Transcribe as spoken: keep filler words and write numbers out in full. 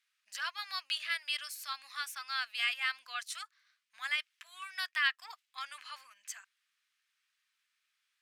जब म बिहान मेरो समूहसँग व्यायाम गर्छु मलाई पूर्णताको अनुभव हुन्छ।